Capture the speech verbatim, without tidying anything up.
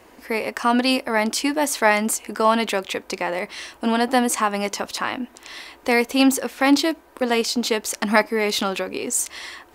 create a comedy around two best friends who go on a drug trip together when one of them is having a tough time. There are themes of friendship, relationships, and recreational drug use.